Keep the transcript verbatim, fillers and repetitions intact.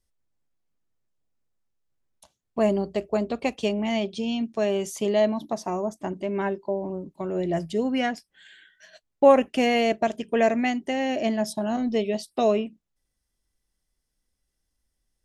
Bueno, te cuento que aquí en Medellín, pues sí le hemos pasado bastante mal con, con lo de las lluvias, porque particularmente en la zona donde yo estoy,